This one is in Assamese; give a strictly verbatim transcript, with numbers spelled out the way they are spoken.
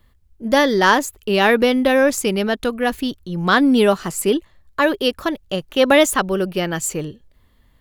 দ্য লাষ্ট এয়াৰবেণ্ডাৰৰ চিনেমাট'গ্ৰাফী ইমান নীৰস আছিল আৰু এইখন একেবাৰে চাবলগীয়া নাছিল।